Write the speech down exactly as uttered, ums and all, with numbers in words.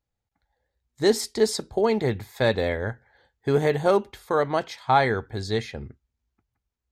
This disappointed Feder, who had hoped for a much higher position.